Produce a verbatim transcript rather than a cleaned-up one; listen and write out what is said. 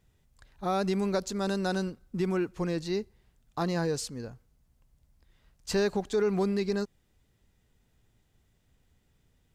아, 님은 같지만은 나는 님을 보내지 아니하였습니다. 제 곡절을 못 이기는